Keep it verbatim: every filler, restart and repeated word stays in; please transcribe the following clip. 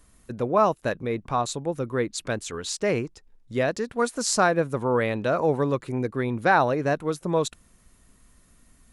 the wealth that made possible the great Spencer estate, yet it was the side of the veranda overlooking the Green Valley that was the most